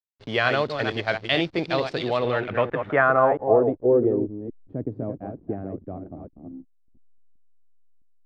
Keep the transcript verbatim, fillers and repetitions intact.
piano, and if you have anything else that you want to learn about the piano or the organ, check us out at piano dot com.